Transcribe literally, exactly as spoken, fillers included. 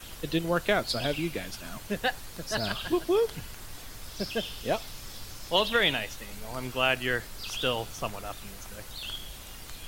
it didn't work out, so I have you guys now. So, whoop, whoop. Yep. Well, it's very nice, Daniel. I'm glad you're still somewhat optimistic.